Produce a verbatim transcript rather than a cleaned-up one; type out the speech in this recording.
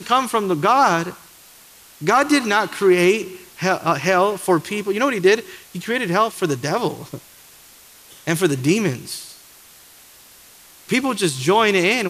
come from the God. God did not create hell for people. You know what he did? He created hell for the devil and for the demons. People just join in